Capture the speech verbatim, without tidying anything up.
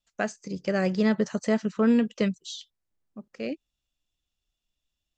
باستري كده، عجينة بتحطيها في الفرن بتنفش. اوكي.